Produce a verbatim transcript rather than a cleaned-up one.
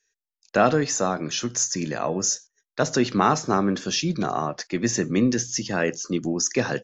Dadurch sagen Schutzziele aus, dass durch Maßnahmen verschiedener Art gewisse Mindestsicherheitsniveaus gehalten